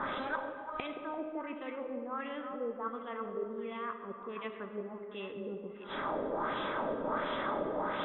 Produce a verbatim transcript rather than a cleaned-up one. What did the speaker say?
Bueno, esto es Territorios Sonoros. Les damos la bienvenida a aquellas personas que nos escuchan.